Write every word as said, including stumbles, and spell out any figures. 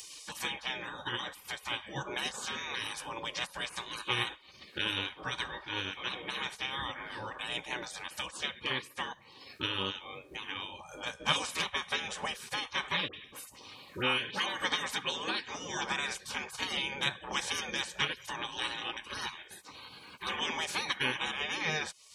The thing in uh, fifth Ward Mason is one we just recently had. Uh, Brother uh, Mammoth there, and we ordained him as an associate pastor. Um, you know, th those type of things we think of things. Uh, however, there's a lot more that is contained within this doctrinal line of path. And when we think about it, it is